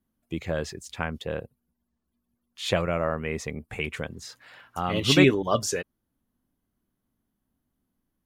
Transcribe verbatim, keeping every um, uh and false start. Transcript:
because it's time to shout out our amazing patrons. Um, and she make... loves it.